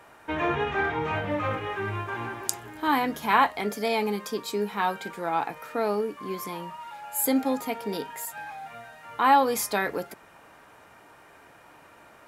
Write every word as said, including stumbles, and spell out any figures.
Hi, I'm Kat, and today I'm going to teach you how to draw a crow using simple techniques. I always start with